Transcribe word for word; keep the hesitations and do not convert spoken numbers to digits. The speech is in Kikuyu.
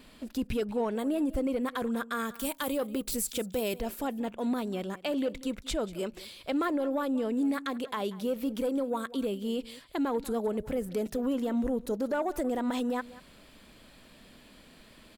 Kipyegon nianyitanire na aruna ake ario Beatrice Chebet, Ferdinand Omanyala, Eliud Kipchoge, Emmanuel Wanyonyi na agi aige thigiraini wa iregi emagutugagwo ni President William Ruto thutha wa gutengera mahenya